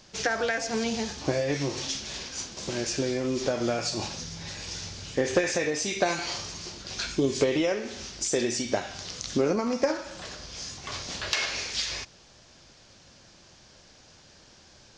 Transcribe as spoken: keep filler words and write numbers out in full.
Tablazo, mija. Eh, pues, pues le dio un tablazo. Esta es cerecita. Imperial cerecita. ¿Verdad, mamita?